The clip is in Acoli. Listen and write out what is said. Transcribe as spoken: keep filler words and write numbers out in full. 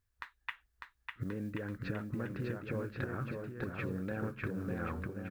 Min dyang cak matye col tar ocung nen ocung mot.